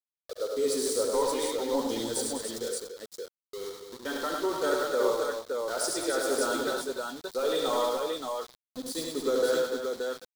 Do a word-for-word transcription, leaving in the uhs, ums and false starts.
the case is uh, totally homogeneous in nature. We can conclude that uh, acetic acid and xylene are mixing together together